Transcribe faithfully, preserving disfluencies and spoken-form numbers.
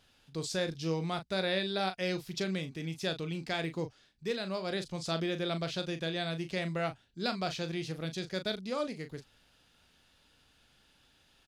Sergio Mattarella è ufficialmente iniziato l'incarico della nuova responsabile dell'ambasciata italiana di Canberra, l'ambasciatrice Francesca Tardioli, che questa